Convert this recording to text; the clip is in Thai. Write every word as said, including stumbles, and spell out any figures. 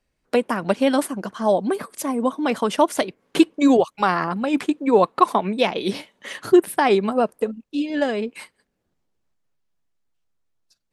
ไปต่างประเทศแล้วสั่งกะเพราอะไม่เข้าใจว่าทำไมเขาชอบใส่พริกหยวกมาไม่พริกหยวกก็หอมใหญ่คือใส่มาแบบเต็มที่เลย